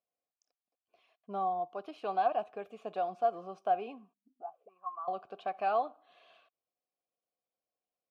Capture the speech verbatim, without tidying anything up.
No, potešil návrat Curtisa Jonesa do zostavy. Asi ho málo kto čakal.